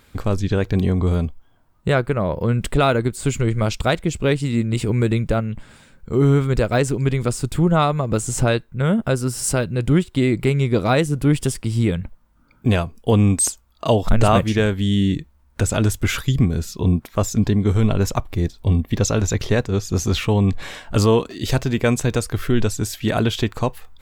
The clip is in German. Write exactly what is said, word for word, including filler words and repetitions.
quasi direkt in ihrem Gehirn. Ja, genau. Und klar, da gibt es zwischendurch mal Streitgespräche, die nicht unbedingt dann äh, mit der Reise unbedingt was zu tun haben, aber es ist halt, ne, also es ist halt eine durchgängige Reise durch das Gehirn. Ja, und auch Eines da Menschen. wieder, wie das alles beschrieben ist und was in dem Gehirn alles abgeht und wie das alles erklärt ist, das ist schon, also ich hatte die ganze Zeit das Gefühl, das ist wie Alles steht Kopf.